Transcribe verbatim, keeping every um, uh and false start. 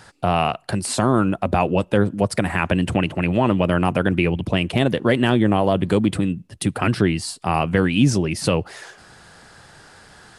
uh, concern about what they're what's going to happen in twenty twenty-one and whether or not they're going to be able to play in Canada. Right now, you're not allowed to go between the two countries uh, very easily. So